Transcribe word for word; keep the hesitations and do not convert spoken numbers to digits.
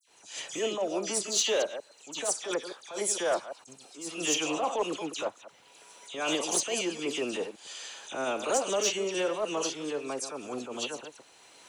Мен мына он бесінші учаскелік полиция есінде жүрмін, опорный пунктта. Яғни Құрсай елді мекенінде. Бірақ нарушениелер бар, нарушениелерін айтсам мойындамай жатыр.